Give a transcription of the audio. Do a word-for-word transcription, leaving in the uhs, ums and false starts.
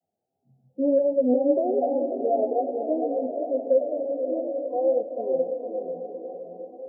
He was a member of the Western Institution of Policy.